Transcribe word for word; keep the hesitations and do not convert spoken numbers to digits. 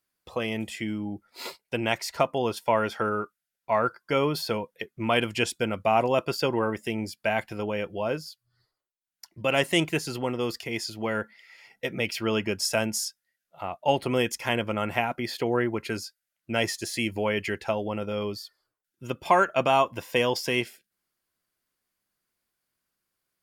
play into the next couple as far as her arc goes. So it might have just been a bottle episode where everything's back to the way it was. But I think this is one of those cases where it makes really good sense. Uh, ultimately, it's kind of an unhappy story, which is nice to see Voyager tell one of those. The part about the failsafe